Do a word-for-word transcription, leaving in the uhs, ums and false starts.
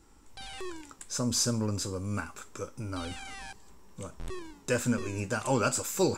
some semblance of a map, but no. Right, definitely need that. Oh, that's a full